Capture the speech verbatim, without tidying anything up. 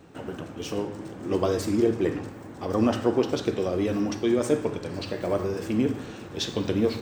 Bueno, eso lo va a decidir el Pleno. Habrá unas propuestas que todavía no hemos podido hacer porque tenemos que acabar de definir ese contenido